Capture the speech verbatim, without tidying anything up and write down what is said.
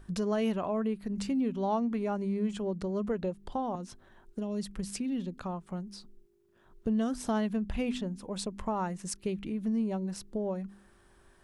The delay had already continued long beyond the usual deliberative pause that always preceded a conference. But no sign of impatience or surprise escaped even the youngest boy.